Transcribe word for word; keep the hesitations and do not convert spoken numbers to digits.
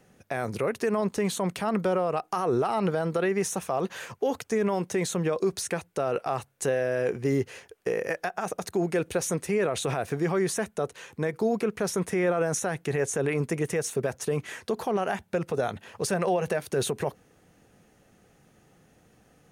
Android är någonting som kan beröra alla användare i vissa fall, och det är någonting som jag uppskattar att eh, vi eh, att, att Google presenterar så här, för vi har ju sett att när Google presenterar en säkerhets- eller integritetsförbättring, då kollar Apple på den och sen året efter så plockar